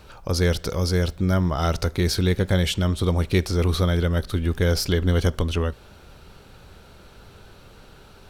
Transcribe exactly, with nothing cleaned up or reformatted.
azért, azért nem árt a készülékeken, és nem tudom, hogy kétezer-huszonegyre meg tudjuk ezt lépni, vagy hát pontosan meg.